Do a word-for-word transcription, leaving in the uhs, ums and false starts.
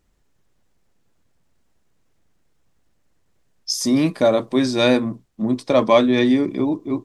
Sim, cara, pois é, muito trabalho. E aí eu, eu, eu